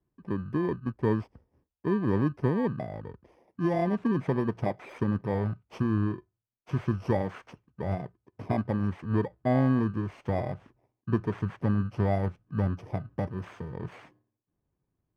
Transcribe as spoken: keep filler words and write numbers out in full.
to do it because they really care about it. Yeah, and I think it's a little bit cynical to, to suggest that companies would only do stuff because it's going to drive them to have better sales.